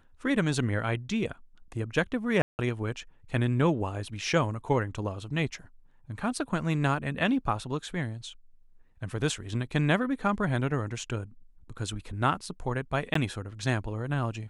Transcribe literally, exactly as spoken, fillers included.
Freedom is a mere idea, the objective reality of which can in no wise be shown according to laws of nature, and consequently not in any possible experience. And for this reason it can never be comprehended or understood, because we cannot support it by any sort of example or analogy.